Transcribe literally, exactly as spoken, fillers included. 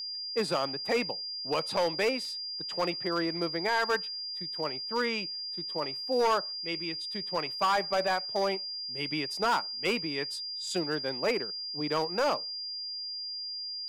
is on the table. What's home base? The twenty period moving average, two twenty-three, two twenty-four. Maybe it's two twenty-five by that point. Maybe it's not. Maybe it's sooner than later. We don't know.